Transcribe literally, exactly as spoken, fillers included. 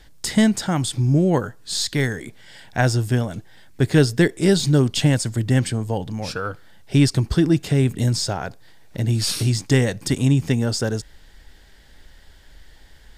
ten times more scary as a villain because there is no chance of redemption with Voldemort. Sure. He is completely caved inside and he's he's dead to anything else that is.